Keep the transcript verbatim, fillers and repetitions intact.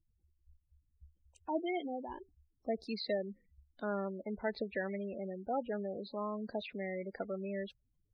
I didn't know that. Like you said, um, in parts of Germany and in Belgium, it was long customary to cover mirrors